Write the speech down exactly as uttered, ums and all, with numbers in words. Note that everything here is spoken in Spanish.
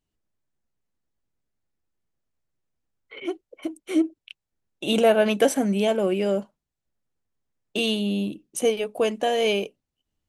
Y la ranita sandía lo vio y se dio cuenta de